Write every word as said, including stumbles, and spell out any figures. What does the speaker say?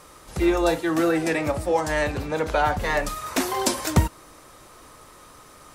Feel like you're really hitting a forehand and then a backhand.